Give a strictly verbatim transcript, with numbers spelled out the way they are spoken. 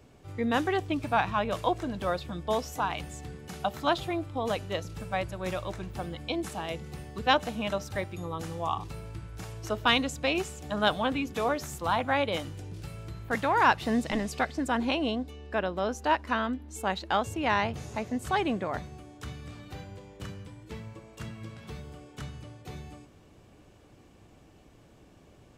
Remember to think about how you'll open the doors from both sides. A flush ring pull like this provides a way to open from the inside without the handle scraping along the wall. So find a space and let one of these doors slide right in. For door options and instructions on hanging, go to Lowe's dot com slash L C I hyphen sliding door.